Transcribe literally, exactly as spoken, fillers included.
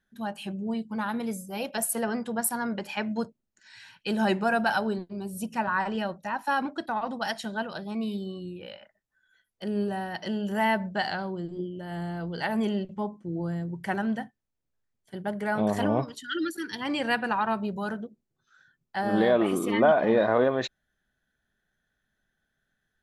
انتوا هتحبوه يكون عامل ازاي. بس لو انتوا مثلا بتحبوا الهايبره بقى والمزيكا العاليه وبتاع، فممكن تقعدوا بقى تشغلوا اغاني ال- الراب بقى وال- والاغاني البوب و- والكلام ده في الباك جراوند. خلوا اها. شغلوا مثلا اغاني الراب العربي برضو، اللي آه هي بحيث ال- يعني لا، هي ايه. هي مش